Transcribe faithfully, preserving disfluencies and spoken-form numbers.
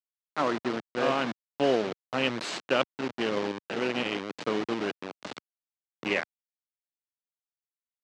How are you doing today? Oh, I'm full. I am stuffed to the gills. Everything I ate was so delicious. Yeah.